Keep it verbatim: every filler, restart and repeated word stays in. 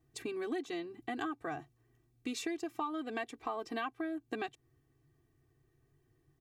between religion and opera. Be sure to follow the Metropolitan Opera, the Met-